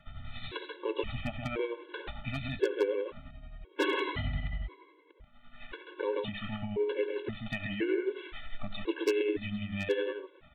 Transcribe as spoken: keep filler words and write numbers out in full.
Quand il faut être sérieux, quand il crée des univers